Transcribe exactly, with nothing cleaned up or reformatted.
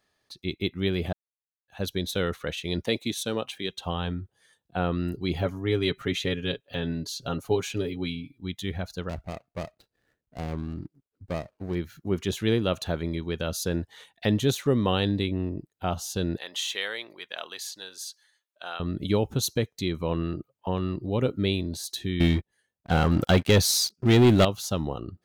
it, it really ha- has been so refreshing. And thank you so much for your time. Um, we have really appreciated it, and unfortunately, we, we do have to wrap up. But um, but we've we've just really loved having you with us, and and just reminding us and, and sharing with our listeners um, your perspective on on what it means to, um, I guess, really love someone